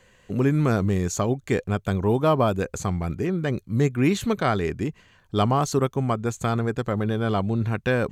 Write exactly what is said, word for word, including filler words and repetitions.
මුලින්ම මේ සෞඛ්‍ය නැත්තං රෝගාබාධ සම්බන්ධයෙන් දැන් මේ ග්‍රීෂ්ම කාලයේදී ළමා සුරකුම් මධ්‍යස්ථාන වෙත පැමිණෙන ළමුන් හට